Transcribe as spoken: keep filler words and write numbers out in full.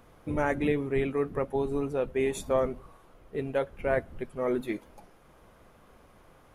Maglev Railroad proposals are based on Inductrack technology.